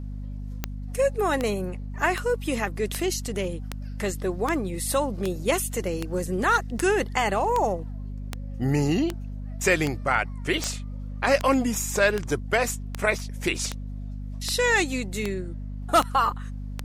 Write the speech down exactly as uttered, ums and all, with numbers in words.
Good morning. I hope you have good fish today, because the one you sold me yesterday was not good at all. Me? Selling bad fish? I only sell the best fresh fish. Sure you do. Ha ha.